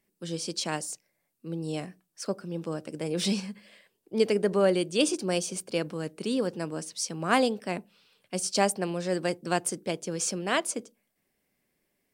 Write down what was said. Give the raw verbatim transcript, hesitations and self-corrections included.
уже сейчас мне... Сколько мне было тогда? Уже... Мне тогда было лет десять, моей сестре было три, вот она была совсем маленькая, а сейчас нам уже двадцать пять и восемнадцать.